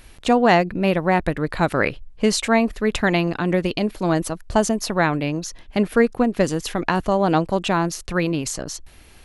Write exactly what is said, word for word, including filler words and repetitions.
Joeg made a rapid recovery, his strength returning under the influence of pleasant surroundings and frequent visits from Ethel and Uncle John's three nieces.